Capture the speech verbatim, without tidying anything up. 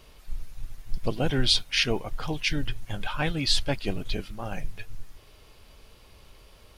The letters show a cultured and highly speculative mind.